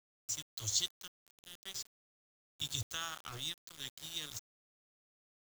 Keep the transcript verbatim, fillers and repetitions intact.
ciento ochenta pesos y que está abierto de aquí al